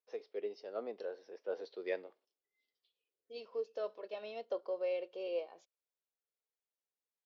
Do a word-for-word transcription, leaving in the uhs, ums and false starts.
esa experiencia, ¿no? Mientras estás estudiando. Sí, justo, porque a mí me tocó ver que así